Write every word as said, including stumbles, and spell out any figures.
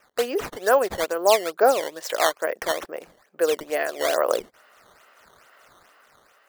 "We used to know each other long ago, Mister Arkwright tells me," Billy began warily.